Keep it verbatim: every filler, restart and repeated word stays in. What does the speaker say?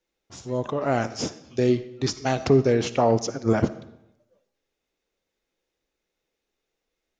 Worker ants. They dismantled their stalls and left.